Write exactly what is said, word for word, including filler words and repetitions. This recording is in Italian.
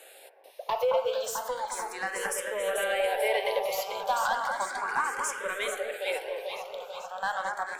avere degli sfondi al di là della scuola e avere delle possibilità anche controllate sicuramente, perché non hanno l'età per